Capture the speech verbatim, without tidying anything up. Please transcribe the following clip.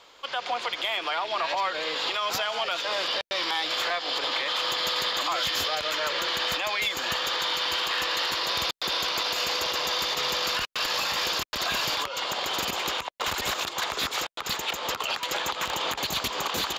At that point for the game, like I want a hard, you know what I'm saying? I want to. Hey man, you travel, but okay. I'm gonna let you slide on that one. Now we're even.